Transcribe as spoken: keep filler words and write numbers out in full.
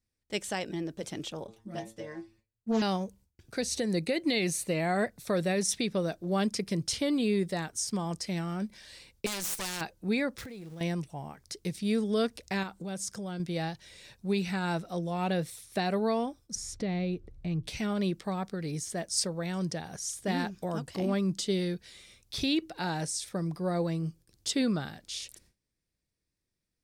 the excitement and the potential right. that's there. Well, Kristen, the good news there for those people that want to continue that small town is that we are pretty landlocked. If you look at West Columbia, we have a lot of federal, state, and county properties that surround us that mm, are okay. going to keep us from growing too much.